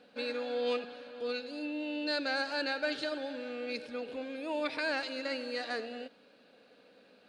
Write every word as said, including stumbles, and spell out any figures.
تؤمنون قل إنما أنا بشر مثلكم يوحى إلي أن